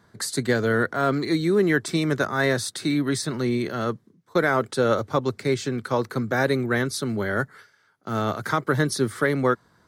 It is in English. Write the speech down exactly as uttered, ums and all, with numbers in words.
together. Um, you and your team at the I S T recently uh, put out uh, a publication called Combating Ransomware, uh, a comprehensive framework